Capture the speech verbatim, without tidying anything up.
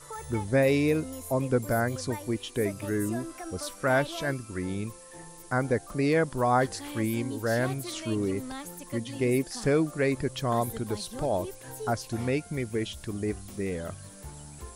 The vale on the banks of which they grew was fresh and green, and a clear bright stream ran through it, which gave so great a charm to the spot as to make me wish to live there.